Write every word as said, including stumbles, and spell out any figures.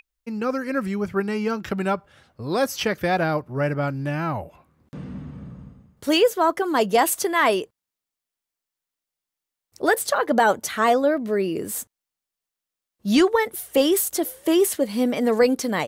Another interview with Renee Young coming up. Let's check that out right about now. Please welcome my guest tonight. Let's talk about Tyler Breeze. You went face to face with him in the ring tonight.